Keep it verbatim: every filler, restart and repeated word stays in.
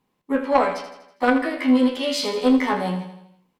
Report. Bunker communication incoming.